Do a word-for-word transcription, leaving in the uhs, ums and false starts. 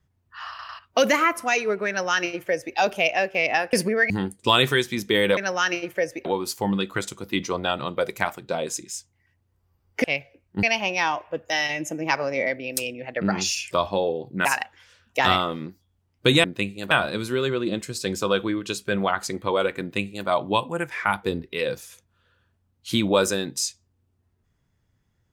Oh, that's why you were going to Lonnie Frisbee. Okay, okay, because we were mm-hmm. Lonnie Frisbee's buried at Lonnie Frisbee, what was formerly Crystal Cathedral, now owned by the Catholic Diocese. Okay, we're gonna hang out, but then something happened with your Airbnb and you had to rush. Mm, the whole mess. Got it. Got it. Um, but yeah, I'm thinking about it. It was really, really interesting. So like we've just been waxing poetic and thinking about what would have happened if he wasn't